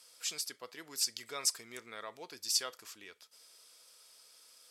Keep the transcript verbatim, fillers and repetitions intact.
В сущности, потребуется гигантская мирная работа десятков лет.